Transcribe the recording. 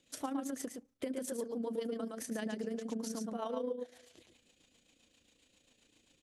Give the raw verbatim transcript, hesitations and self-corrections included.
formas que você tenta se locomover numa cidade grande como São Paulo,